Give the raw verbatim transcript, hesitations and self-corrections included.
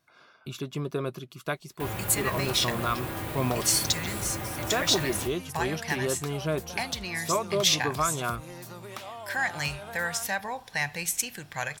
i śledzimy te metryki w taki sposób, że one są nam pomocne. Chcę powiedzieć o jeszcze jednej rzeczy. Co do budowania